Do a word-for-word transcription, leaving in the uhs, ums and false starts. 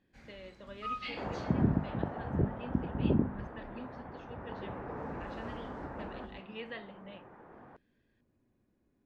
تغيري في شغلك مثلا سنتين في البيت بس تاخديهم ست شهور في الجيم عشان ال- الأجهزة اللي هناك.